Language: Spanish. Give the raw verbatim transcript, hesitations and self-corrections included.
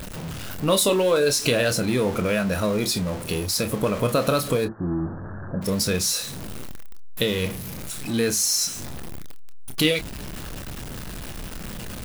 No solo es que haya salido o que lo hayan dejado ir, sino que se fue por la puerta de atrás, pues. Entonces, eh, les... ¿Qué?